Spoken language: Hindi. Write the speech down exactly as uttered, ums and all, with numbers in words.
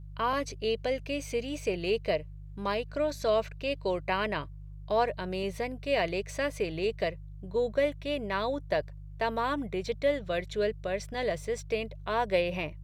आज एपल के सिरी से लेकर, माइक्रोसॉफ़्ट के कोर्टाना, और अमेज़न के अलेक्सा से लेकर, गूगल के नाऊ तक, तमाम डिजिटल वर्चुअल पर्सनल असिस्टेंट आ गए हैं.